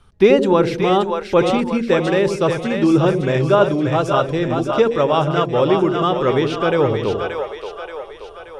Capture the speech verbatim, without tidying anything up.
તે જ વર્ષમાં પછીથી તેમણે સસ્તી દુલ્હન મહેંગા દુલ્હા સાથે મુખ્ય પ્રવાહના બોલિવૂડમાં પ્રવેશ કર્યો હતો.